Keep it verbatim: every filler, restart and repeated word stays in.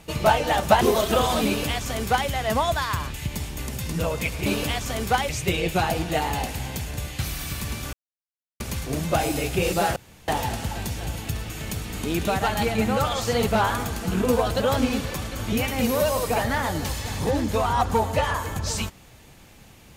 Baila Balotroni, es el baile de moda. Lo que sí es el baile de bailar. Un baile que va a dar. Y para, y para quien no lo sepa, Rubotroni tiene nuevo canal junto a Apoca.